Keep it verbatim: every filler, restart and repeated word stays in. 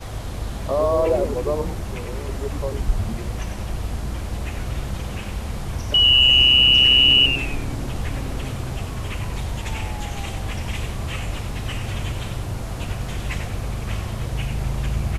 اه لا الموضوع مش خالص.